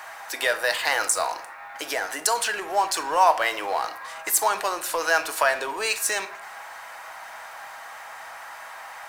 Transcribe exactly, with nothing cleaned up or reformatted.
to get their hands on. Again, they don't really want to rob anyone. It's more important for them to find the victim